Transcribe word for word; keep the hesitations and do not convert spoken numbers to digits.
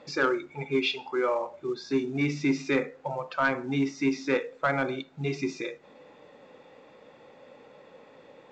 necessary in Haitian Creole. You'll say nécessaire. One more time, nécessaire. Finally, nécessaire.